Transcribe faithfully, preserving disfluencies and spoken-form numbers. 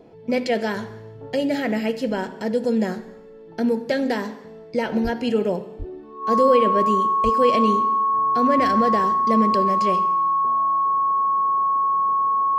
नत्रगा अइना हाना हाइखिबा अदुगुमना अमुक्तंगदा लाख मंगा पिरोरो अदो ओइरबदी अइखोय अनि अमना अमदा लमन तोनद्रे